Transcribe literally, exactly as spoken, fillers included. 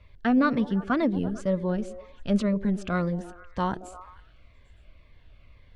"I'm not making fun of you," said a voice, answering Prince Darling's thoughts.